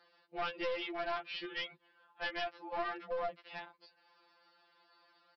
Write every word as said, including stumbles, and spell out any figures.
One day when I'm shooting, I met a large white cat.